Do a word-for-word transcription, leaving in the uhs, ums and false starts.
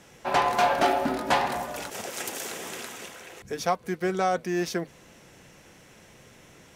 Ich habe die Bilder, die ich im